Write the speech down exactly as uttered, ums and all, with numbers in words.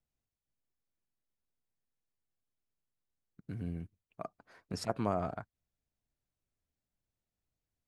مم. من ساعة ما